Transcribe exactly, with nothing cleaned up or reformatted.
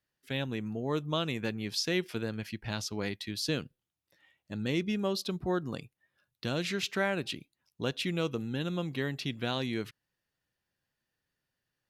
family more money than you've saved for them if you pass away too soon. And maybe most importantly, does your strategy let you know the minimum guaranteed value of